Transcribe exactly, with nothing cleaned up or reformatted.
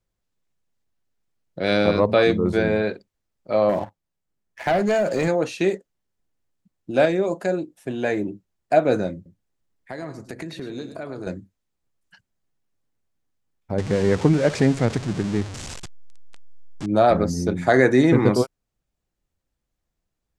آه قربت طيب الوزن. اه آه. حاجة، ايه هو الشيء لا يؤكل في الليل ابدا؟ حاجة ما تتاكلش بالليل ابدا. حاجة هي كل الأكل ينفع تاكل بالليل لا بس يعني. الحاجة دي تقدر تقول. مس...